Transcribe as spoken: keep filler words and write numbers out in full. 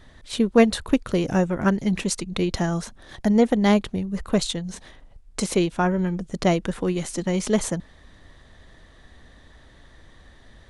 She went quickly over uninteresting details, and never nagged me with questions to see if I remembered the day before yesterday's lesson.